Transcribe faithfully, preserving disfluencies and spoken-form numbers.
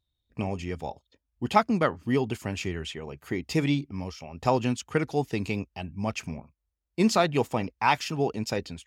technology evolved. We're talking about real differentiators here like creativity, emotional intelligence, critical thinking, and much more. Inside, you'll find actionable insights and